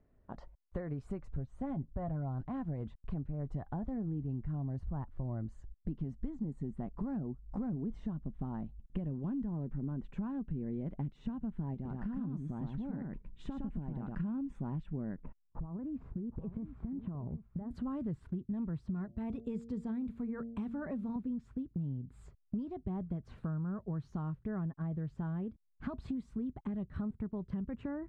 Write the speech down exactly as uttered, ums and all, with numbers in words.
thirty-six percent better on average compared to other leading commerce platforms. Because businesses that grow, grow with Shopify. Get a one dollar per month trial period at shopify.com slash work. Shopify.com slash work. Quality sleep is essential. That's why the Sleep Number Smart Bed is designed for your ever-evolving sleep needs. Need a bed that's firmer or softer on either side? Helps you sleep at a comfortable temperature?